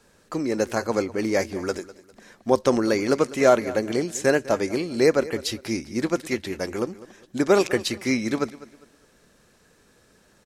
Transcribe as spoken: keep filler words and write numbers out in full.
என்ற தகவல் வெளியாகியுள்ளது. மொத்தமுள்ள எழுபத்தி ஆறு இடங்களில் செனட் அவையில் லேபர் கட்சிக்கு இருபத்தி எட்டு இடங்களும் லிபரல் கட்சிக்கு இருபத்தி